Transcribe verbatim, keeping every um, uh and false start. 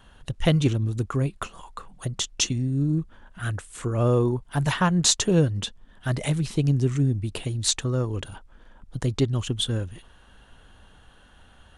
The pendulum of the great clock went to and fro, and the hands turned, and everything in the room became still older, but they did not observe it.